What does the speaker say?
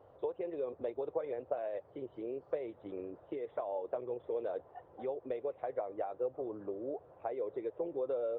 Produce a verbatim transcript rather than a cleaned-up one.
昨天这个美国的官员在进行背景介绍当中说呢，由美国财长雅各布卢，还有这个中国的